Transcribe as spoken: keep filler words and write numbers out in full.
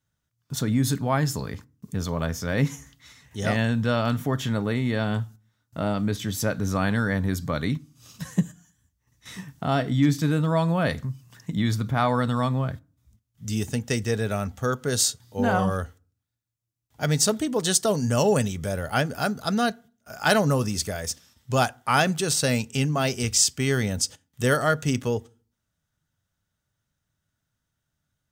So use it wisely is what I say. Yeah. And uh, unfortunately, uh, uh, Mister Set Designer and his buddy uh, used it in the wrong way. Used the power in the wrong way. Do you think they did it on purpose, or? No. I mean, some people just don't know any better. I'm, I'm, I'm not. I don't know these guys, but I'm just saying, in my experience, there are people